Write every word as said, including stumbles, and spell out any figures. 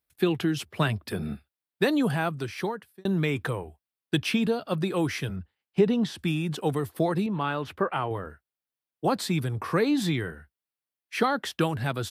filters plankton. Then you have the short-fin mako, the cheetah of the ocean, hitting speeds over forty miles per hour. What's even crazier? Sharks don't have a